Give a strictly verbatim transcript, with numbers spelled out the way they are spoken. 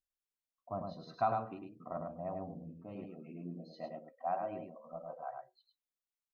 Quan s'escalfi, remeneu una mica i obriu la cera picada i el gra de galls.